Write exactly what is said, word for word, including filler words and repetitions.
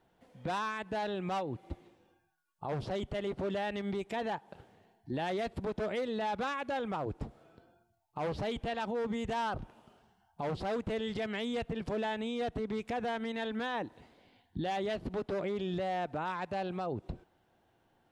بعد الموت. أوصيت لفلان بكذا لا يثبت إلا بعد الموت. أوصيت له بدار، أوصيت للجمعية الفلانية بكذا من المال، لا يثبت إلا بعد الموت.